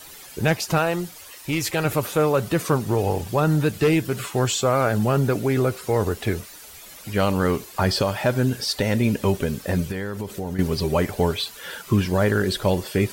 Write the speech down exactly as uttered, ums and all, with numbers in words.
The next time, he's going to fulfill a different role, one that David foresaw and one that we look forward to. John wrote, I saw heaven standing open, and there before me was a white horse, whose rider is called Faithful